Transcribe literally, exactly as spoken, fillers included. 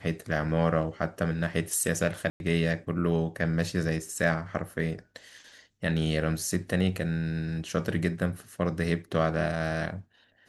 ناحية العمارة وحتى من ناحية السياسة الخارجية، كله كان ماشي زي الساعة حرفيا. يعني رمسيس التاني كان شاطر جدا في فرض هيبته على